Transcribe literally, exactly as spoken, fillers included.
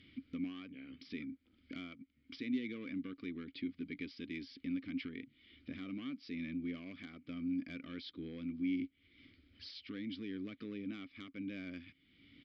the mod yeah. scene. Uh, San Diego and Berkeley were two of the biggest cities in the country that had a mod scene, and we all had them at our school, and we, strangely or luckily enough, happened to